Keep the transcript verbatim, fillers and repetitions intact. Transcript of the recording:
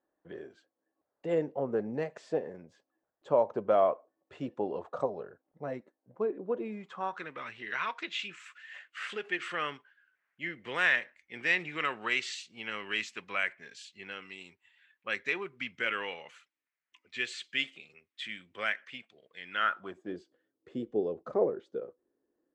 is. Then on the next sentence, talked about people of color. Like, what what are you talking about here? How could she f- flip it from you black and then you're gonna erase, you know, erase the blackness? You know what I mean? Like, they would be better off just speaking to black people and not with this people of color stuff.